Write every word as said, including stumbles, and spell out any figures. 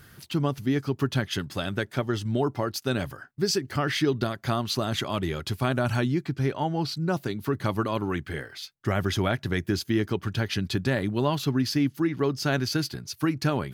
month vehicle protection plan that covers more parts than ever. Visit carshield.com slash audio to find out how you could pay almost nothing for covered auto repairs. Drivers who activate this vehicle protection today will also receive free roadside assistance, free towing,